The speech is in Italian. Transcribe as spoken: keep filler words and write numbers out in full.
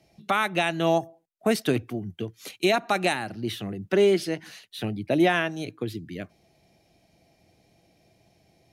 pagano, questo è il punto, e a pagarli sono le imprese, sono gli italiani e così via.